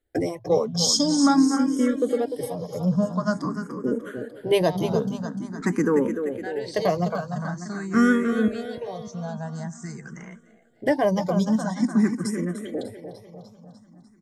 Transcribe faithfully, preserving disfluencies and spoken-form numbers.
ね、こう、自信満々っていう言葉ってさ、なんか日本語だと、こう、ネガティブだけど、だからなんか、なんかそういう意味にもつながりやすいよね。だからなんかみんなさ、ヘコヘコしてなくて、